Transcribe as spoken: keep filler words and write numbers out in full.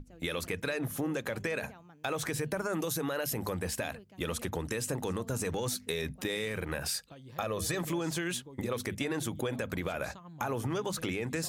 y a los que traen funda cartera, a los que se tardan dos semanas en contestar, y a los que contestan con notas de voz eternas, a los influencers y a los que tienen su cuenta privada, a los nuevos clientes